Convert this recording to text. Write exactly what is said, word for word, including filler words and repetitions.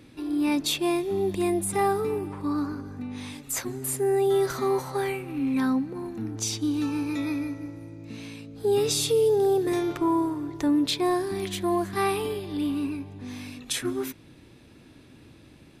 夜泉边走过，从此以后环绕梦间。也许你们不懂这种爱恋，除非